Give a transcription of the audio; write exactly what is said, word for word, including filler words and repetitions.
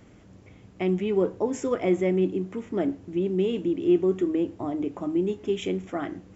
and we will also examine improvement we may be able to make on the communication front